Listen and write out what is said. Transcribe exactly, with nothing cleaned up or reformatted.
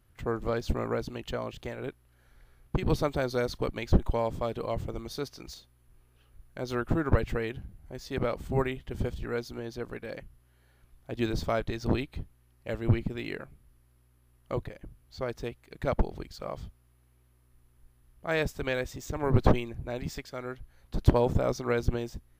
for advice from a resume challenge candidate. People sometimes ask what makes me qualified to offer them assistance. As a recruiter by trade, I see about forty to fifty resumes every day. I do this five days a week, every week of the year. Okay, so I take a couple of weeks off. I estimate I see somewhere between nine thousand six hundred to twelve thousand resumes